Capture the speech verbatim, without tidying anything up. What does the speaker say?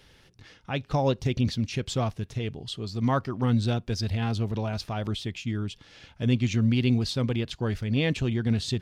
I call it taking some chips off the table. So as the market runs up, as it has over the last five or six years, I think as you're meeting with somebody at Square Financial, you're going to sit